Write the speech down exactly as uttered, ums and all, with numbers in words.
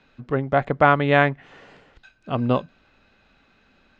bring back Aubameyang. I'm not